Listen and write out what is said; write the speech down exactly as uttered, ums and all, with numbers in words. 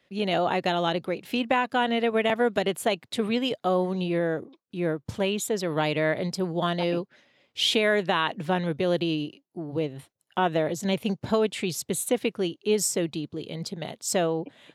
you know, I got a lot of great feedback on it or whatever, but it's like to really own your your place as a writer and to want to share that vulnerability with others. And I think poetry specifically is so deeply intimate. So